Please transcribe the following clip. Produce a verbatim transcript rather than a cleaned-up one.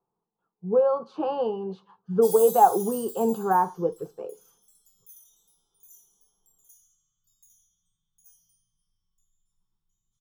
will change the way that we interact with the space.